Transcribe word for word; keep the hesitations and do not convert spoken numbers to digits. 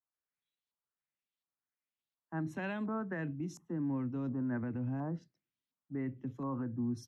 همسرم را در بیست مرداد نود و هشت به اتفاق دوست